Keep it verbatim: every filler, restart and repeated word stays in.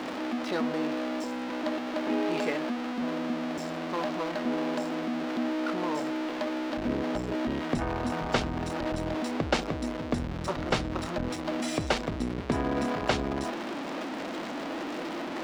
tell me yeah. Uh-huh. Come on. Uh-huh. Uh-huh.